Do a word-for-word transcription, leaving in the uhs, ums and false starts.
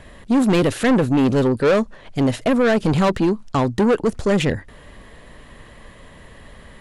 You've made a friend of me, little girl, and if ever I can help you, I'll do it with pleasure.